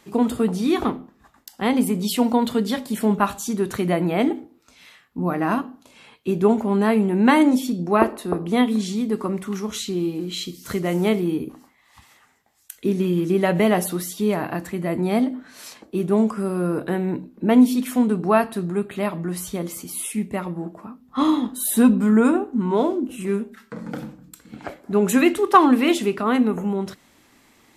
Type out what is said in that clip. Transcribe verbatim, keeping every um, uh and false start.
Contredire, hein, les éditions Contredire qui font partie de Trait Daniel. Voilà. Et donc, on a une magnifique boîte bien rigide, comme toujours chez, chez Trait Daniel et, et les, les labels associés à, à Trait Daniel. Et donc, euh, un magnifique fond de boîte bleu clair, bleu ciel. C'est super beau, quoi. Oh, ce bleu, mon Dieu! Donc, je vais tout enlever. Je vais quand même vous montrer.